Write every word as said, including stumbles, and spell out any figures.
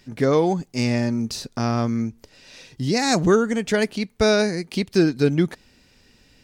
go. And um, yeah, we're going to try to keep uh, keep the, the new